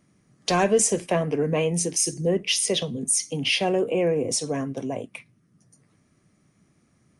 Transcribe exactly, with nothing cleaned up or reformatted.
Divers have found the remains of submerged settlements in shallow areas around the lake.